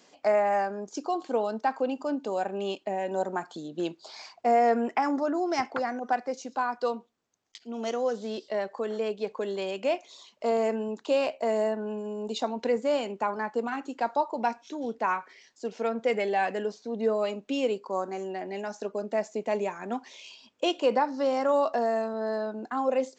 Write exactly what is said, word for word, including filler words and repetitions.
ehm, si confronta con i contorni eh, normativi. Ehm, è un volume a cui hanno partecipato numerosi eh, colleghi e colleghe ehm, che ehm, diciamo presenta una tematica poco battuta sul fronte del, dello studio empirico nel, nel nostro contesto italiano e che davvero eh, ha un respiro